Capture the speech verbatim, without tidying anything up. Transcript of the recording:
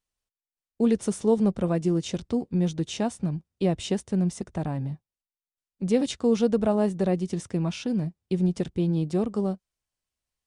Улица словно проводила черту между частным и общественным секторами. Девочка уже добралась до родительской машины и в нетерпении дергала